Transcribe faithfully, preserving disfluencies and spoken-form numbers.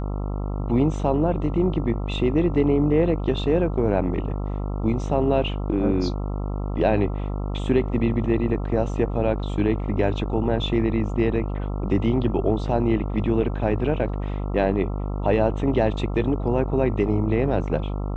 Bu insanlar dediğim gibi bir şeyleri deneyimleyerek, yaşayarak öğrenmeli. Bu insanlar e, Evet. yani sürekli birbirleriyle kıyas yaparak, sürekli gerçek olmayan şeyleri izleyerek, dediğin gibi on saniyelik videoları kaydırarak yani hayatın gerçeklerini kolay kolay deneyimleyemezler.